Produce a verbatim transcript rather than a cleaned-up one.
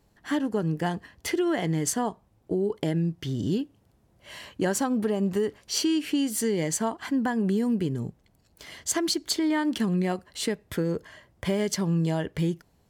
하루건강 트루엔에서 오엠비, 여성 브랜드 시휘즈에서 한방 미용 비누, 삼십칠 년 경력 셰프 배정열 베이크